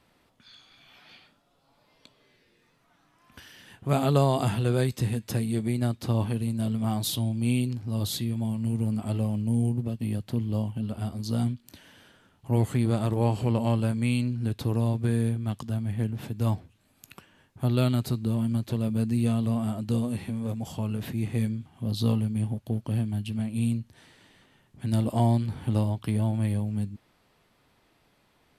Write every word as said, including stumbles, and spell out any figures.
وعلى اهل بیته الطیبین الطاهرین المعصومین لا سیما نور علی نور بقیت الله الاعظم روحی و ارواح العالمین لتراب مقدمه الفدا و لعنت الدائمة الابدیة علی اعدائهم و مخالفیهم و ظالمی حقوقهم اجمعین من الان الى قیام یوم الدین.